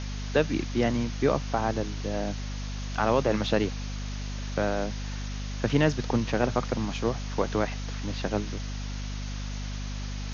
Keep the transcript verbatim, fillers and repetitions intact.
ده بي يعني بيقف على ال على وضع المشاريع. ف ففي ناس بتكون شغالة في أكتر من مشروع في وقت واحد، في ناس شغالة